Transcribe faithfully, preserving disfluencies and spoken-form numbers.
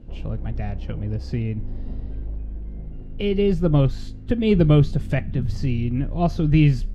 like my dad showed me this scene. It is the most, to me, the most effective scene. Also, these